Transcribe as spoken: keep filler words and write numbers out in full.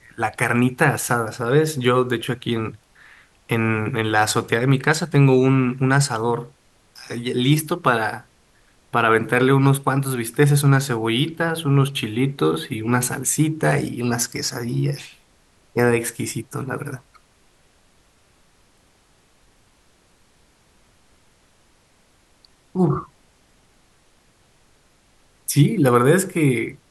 la carnita asada, ¿sabes? Yo, de hecho, aquí en, en, en la azotea de mi casa tengo un, un asador ahí listo para, para aventarle unos cuantos bisteces, unas cebollitas, unos chilitos y una salsita y unas quesadillas. Queda exquisito, la verdad. Uf, sí, la verdad es que